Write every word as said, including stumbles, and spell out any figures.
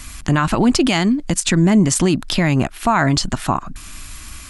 Then off it went again, its tremendous leap carrying it far into the fog.